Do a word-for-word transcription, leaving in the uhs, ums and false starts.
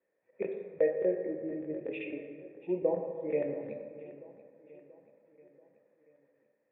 It's better to deal with the sheep who don't say anything.